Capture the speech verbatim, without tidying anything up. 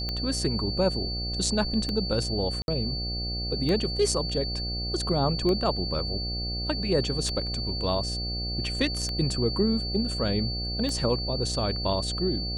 to a single bevel to snap into the bezel or frame, but the edge of this object was ground to a double bevel, like the edge of a spectacle glass, which fits into a groove in the frame and is held by the sidebar screw,